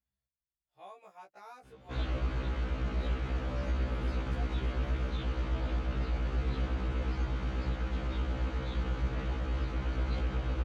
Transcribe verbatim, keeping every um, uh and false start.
हम हताश भऽ गेलहुँ किएकि हमर प्रशिक्षक समय पर नहि आयल।